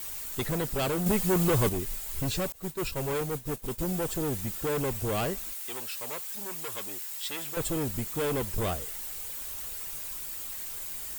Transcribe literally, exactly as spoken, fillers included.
এখানে প্রারম্ভিক মূল্য হবে হিসাবকৃত সময়ের মধ্যে প্রথম বছরের বিক্রয়লব্ধ আয় এবং সমাপ্তি মূল্য হবে শেষ বছরের বিক্রয়লব্ধ আয়।